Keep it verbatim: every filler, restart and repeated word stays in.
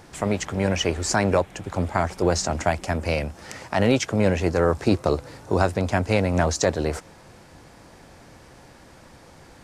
from each community who signed up to become part of the West on Track campaign. And in each community there are people who have been campaigning now steadily